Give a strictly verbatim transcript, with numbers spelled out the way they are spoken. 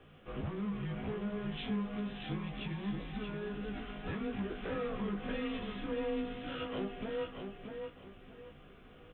Ever, ever be so open, open.